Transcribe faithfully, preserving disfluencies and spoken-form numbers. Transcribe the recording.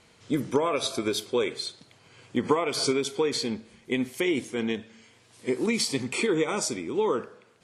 You've brought us to this place. You've brought us to this place in, in faith and in, at least in curiosity. Lord,